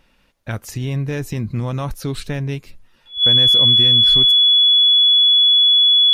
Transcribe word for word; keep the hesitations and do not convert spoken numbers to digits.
Erziehende sind nur noch zuständig, wenn es um den Schutz